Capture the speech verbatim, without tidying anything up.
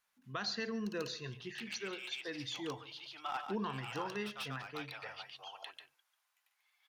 Va ser un dels científics de l'expedició, un home jove en aquell temps.